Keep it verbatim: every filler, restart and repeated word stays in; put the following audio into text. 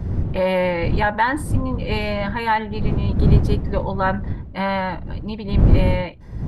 Ee, Ya ben senin e, hayallerini, gelecekle olan e, ne bileyim, e,